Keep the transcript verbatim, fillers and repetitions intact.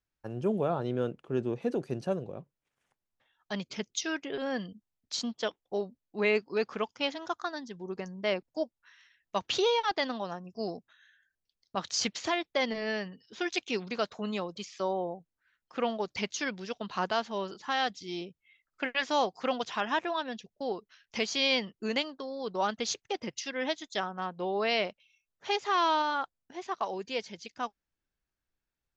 안 좋은 거야? 아니면 그래도 해도 괜찮은 거야? 아니, 대출은 진짜, 어, 왜, 왜 그렇게 생각하는지 모르겠는데 꼭 막 피해야 되는 건 아니고 막 집 살 때는 솔직히 우리가 돈이 어딨어. 그런 거 대출 무조건 받아서 사야지. 그래서 그런 거 잘 활용하면 좋고 대신 은행도 너한테 쉽게 대출을 해주지 않아. 너의 회사, 회사가 어디에 재직하고